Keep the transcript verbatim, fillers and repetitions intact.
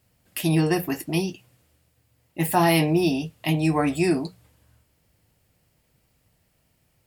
can you live with me? If I am me and you are you,